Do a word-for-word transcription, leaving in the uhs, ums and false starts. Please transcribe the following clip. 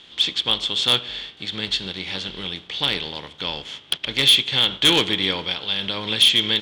six months or so, he's mentioned that he hasn't really played a lot of golf. I guess you can't do a video about Lando unless you mention